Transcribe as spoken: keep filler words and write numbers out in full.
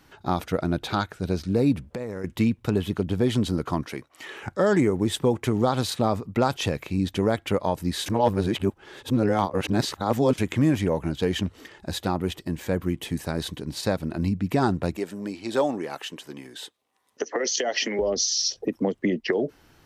after an attack that has laid bare deep political divisions in the country. Earlier we spoke to Radoslav Blacek. He's director of the Slobozistu community organisation established in February two thousand seven, and he began by giving me his own reaction to the news. The first reaction was it must be a joke.